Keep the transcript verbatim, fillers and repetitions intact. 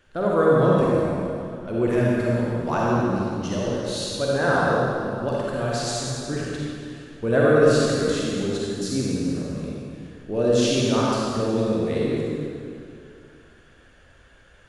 Not over a month ago, I would have become wildly jealous, but now, what could I suspect Bridget? Whatever the secret she was concealing from me, was she not going away with me?